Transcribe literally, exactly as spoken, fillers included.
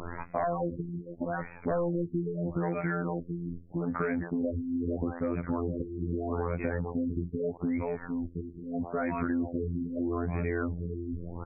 engineer.